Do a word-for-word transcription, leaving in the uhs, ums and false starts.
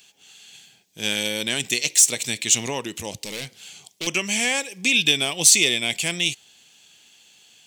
Eh, när jag inte är extra knäcker som radiopratare. Och de här bilderna och serierna kan ni